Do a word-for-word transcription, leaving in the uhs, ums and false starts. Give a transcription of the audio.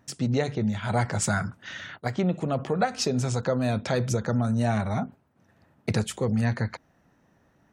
speed yake ni haraka sana. Lakini kuna production sasa kama ya type za kama Nyara itachukua miaka